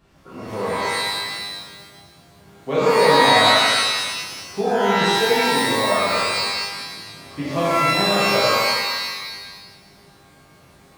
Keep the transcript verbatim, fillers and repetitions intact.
Whether or not who you say you are becomes manifest